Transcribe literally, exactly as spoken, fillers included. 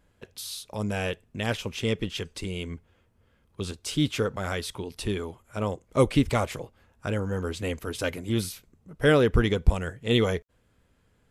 on that national championship team was a teacher at my high school too. I don't, oh, Keith Cottrell. I didn't remember his name for a second. He was apparently a pretty good punter. Anyway,